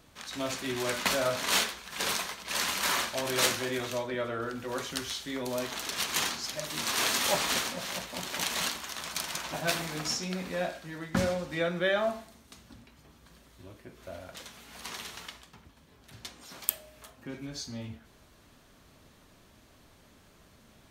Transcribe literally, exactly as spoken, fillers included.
This must be what uh, all the other videos, all the other endorsers feel like. It's heavy. I haven't even seen it yet. Here we go. The unveil. Look at that. Goodness me.